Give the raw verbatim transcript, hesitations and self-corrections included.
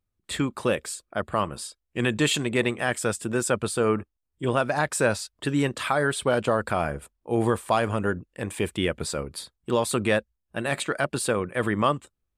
Two clicks, I promise. In addition to getting access to this episode, you'll have access to the entire Swag archive, over five hundred fifty episodes. You'll also get an extra episode every month,